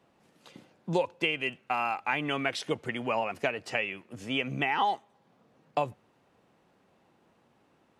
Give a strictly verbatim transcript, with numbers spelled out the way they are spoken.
Look, David, uh, I know Mexico pretty well, and I've got to tell you, the amount of